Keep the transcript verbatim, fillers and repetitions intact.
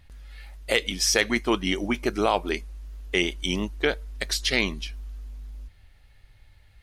È il seguito di "Wicked Lovely" e "Ink Exchange".